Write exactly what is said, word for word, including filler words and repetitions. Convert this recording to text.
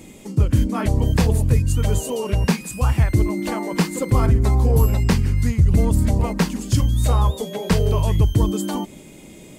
The night before stakes of disorder meets. What happened on camera? Somebody recorded me being horsey, barbecue, shoot time for a whole. The other brothers too.